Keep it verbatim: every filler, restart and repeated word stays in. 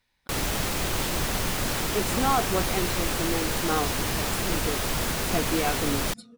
"It's not what enters the man's mouth that's needed," said the alchemist.